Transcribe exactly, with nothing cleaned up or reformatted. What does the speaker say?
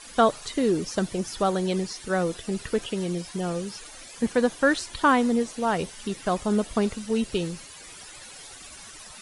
felt, too, something swelling in his throat and twitching in his nose, and for the first time in his life he felt on the point of weeping.